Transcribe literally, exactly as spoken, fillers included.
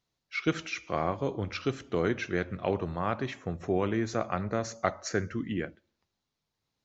Schriftsprache und Schriftdeutsch werden automatisch vom Vorleser anders akzentuiert.